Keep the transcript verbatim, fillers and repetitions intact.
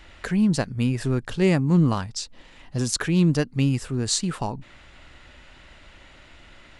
creams at me through a clear moonlight, as it screamed at me through the sea fog.